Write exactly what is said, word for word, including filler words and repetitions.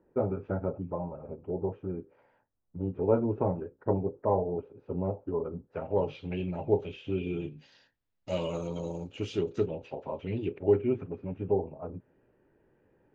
这样的乡下地方呢，很多都是你走在路上也看不到什么有人讲话的声音啊，或者是呃，就是有这种嘈杂声音，也不会，就是什么东西都很安。